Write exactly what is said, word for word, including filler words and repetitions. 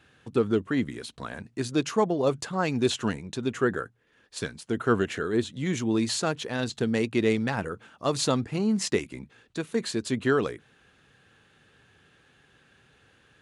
of the previous plan is the trouble of tying the string to the trigger, since the curvature is usually such as to make it a matter of some painstaking to fix it securely.